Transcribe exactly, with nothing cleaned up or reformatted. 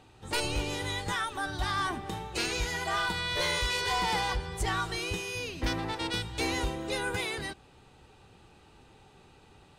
In and out my life, in and out, baby. Tell me if you really